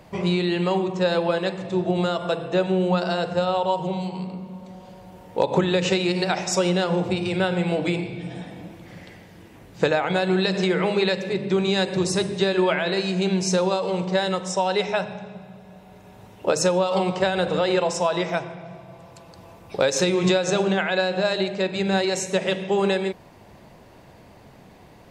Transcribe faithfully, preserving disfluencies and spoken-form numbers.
نحيي الموتى ونكتب ما قدموا وآثارهم وكل شيء أحصيناه في إمام مبين. فالأعمال التي عملت في الدنيا تسجل عليهم سواء كانت صالحة وسواء كانت غير صالحة، وسيجازون على ذلك بما يستحقون من